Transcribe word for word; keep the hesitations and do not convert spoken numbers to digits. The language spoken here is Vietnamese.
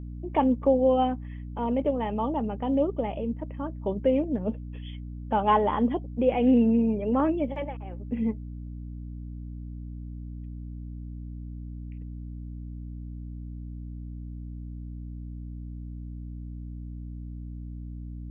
canh cua, à, nói chung là món nào mà có nước là em thích hết, hủ tiếu nữa. Còn anh là anh thích đi ăn những món như thế nào?